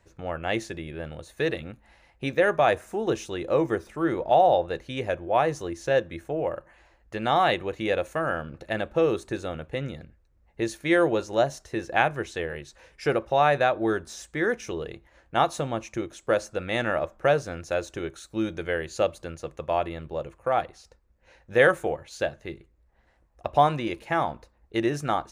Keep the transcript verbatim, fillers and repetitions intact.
with more nicety than was fitting, he thereby foolishly overthrew all that he had wisely said before, denied what he had affirmed, and opposed his own opinion. His fear was lest his adversaries should apply that word spiritually, not so much to express the manner of presence as to exclude the very substance of the body and blood of Christ. Therefore, saith he, upon the account it is not